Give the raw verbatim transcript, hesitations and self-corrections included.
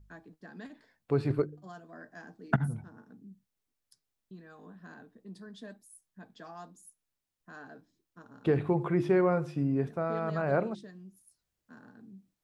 academic. Pues sí fue. A lot of our athletes, um, you know, have internships, have jobs, have um, que es con Chris Evans y esta Ana Erna. Um,